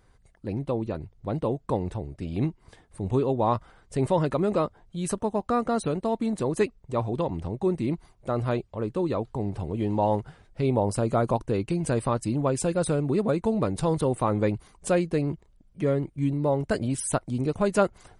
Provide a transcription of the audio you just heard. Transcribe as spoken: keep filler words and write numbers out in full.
領導人揾到共同點。蓬佩奧話：情況係咁樣㗎，二十個國家加上多邊組織，有好多唔同觀點，但係我哋都有共同嘅願望，希望世界各地經濟發展，為世界上每一位公民創造繁榮，制定讓願望得以實現嘅規則。